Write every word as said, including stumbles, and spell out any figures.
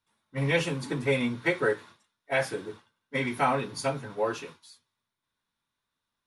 Munitions containing picric acid may be found in sunken warships.